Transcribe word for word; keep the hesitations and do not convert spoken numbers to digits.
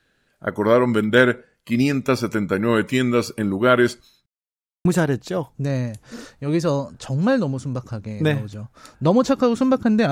Acordaron vender quinientas setenta y nueve tiendas en lugares. 너무 잘했죠? 네. 여기서 정말 너무 순박하게 네. 나오죠. 너무 착하고 순박한데